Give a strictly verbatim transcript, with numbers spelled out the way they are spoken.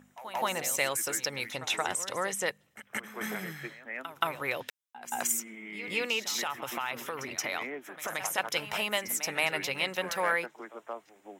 point of sale system you can trust, or is it a real P O S? You need Shopify for retail. From accepting payments to managing inventory,